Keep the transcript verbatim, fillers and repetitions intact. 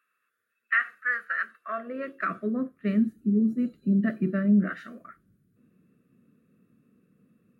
At present, only a couple of trains use it in the evening rush hour.